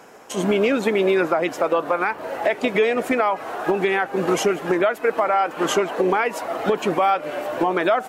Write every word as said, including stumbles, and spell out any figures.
Os meninos e meninas da Rede Estadual do Paraná é que ganham no final. Vão ganhar com professores melhores preparados, professores com mais motivados, com a melhor